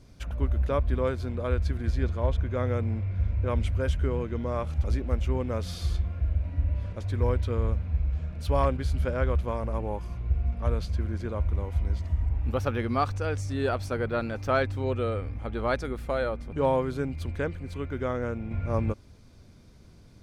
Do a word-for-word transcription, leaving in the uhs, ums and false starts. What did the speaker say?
Gut geklappt, die Leute sind alle zivilisiert rausgegangen, wir haben Sprechchöre gemacht. Da sieht man schon, dass, dass die Leute zwar ein bisschen verärgert waren, aber auch alles zivilisiert abgelaufen ist. Und was habt ihr gemacht, als die Absage dann erteilt wurde? Habt ihr weiter gefeiert? Ja, wir sind zum Camping zurückgegangen, haben